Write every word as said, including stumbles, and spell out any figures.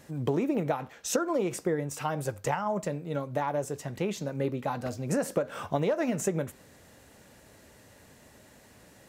believing in God certainly experience times of doubt and, you know, that as a temptation that maybe God doesn't exist. But on the other hand, Sigmund